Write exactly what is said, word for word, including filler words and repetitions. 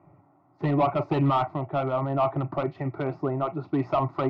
seems like I said, Mark from Coburg. I mean, I can approach him personally, not just be some freak